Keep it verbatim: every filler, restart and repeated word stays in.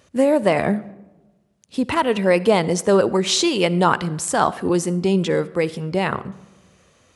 There, there. He patted her again as though it were she and not himself who was in danger of breaking down.